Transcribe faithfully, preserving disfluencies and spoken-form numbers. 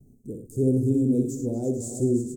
Can he make strides to